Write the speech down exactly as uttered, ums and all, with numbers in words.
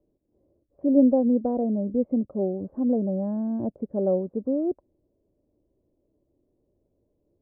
सिलिन्डारनि बारायनाय बेसेनखौ सामलायनाया आथिखालाव जोबोद